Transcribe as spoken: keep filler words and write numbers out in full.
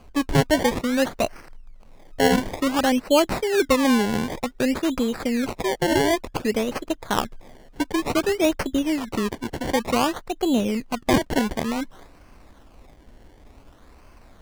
the type of this one was this. Earth, who had unfortunately been the means of introducing Mister Ulrich Trude to the club, who considered it to be his duty to suggest the name of that gentleman